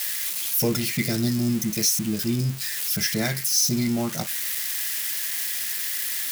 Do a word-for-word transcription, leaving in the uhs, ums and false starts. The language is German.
Folglich begannen nun die Destillerien verstärkt Single Malt ab